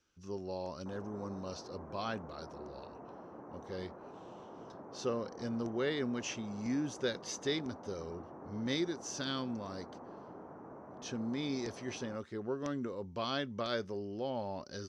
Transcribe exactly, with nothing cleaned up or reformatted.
the law, and everyone must abide by the law. Okay? So in the way in which he used that statement, though, made it sound like, to me, if you're saying, okay, we're going to abide by the law as